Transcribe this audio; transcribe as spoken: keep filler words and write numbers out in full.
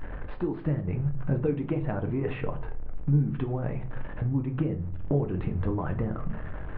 still standing, as though to get out of earshot, moved away, and Wood again ordered him to lie down.